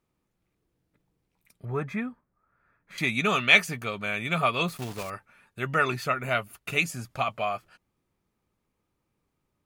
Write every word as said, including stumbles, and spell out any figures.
Would you? Shit, you know in Mexico, man, you know how those fools are. They're barely starting to have cases pop off.